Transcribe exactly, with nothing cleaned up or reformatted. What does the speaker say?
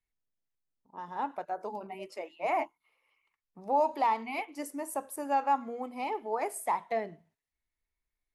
हाँ हाँ, पता तो होना ही चाहिए। वो प्लैनेट जिसमें सबसे ज्यादा मून है वो है सैटर्न।